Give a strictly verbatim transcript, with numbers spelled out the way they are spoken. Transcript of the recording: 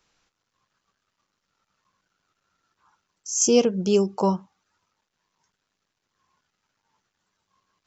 sir билко